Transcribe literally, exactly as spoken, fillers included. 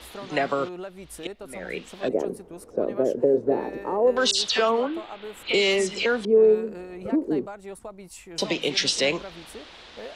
never get married again. So there, there's that. Oliver Stone is interviewing Putin. This will be interesting.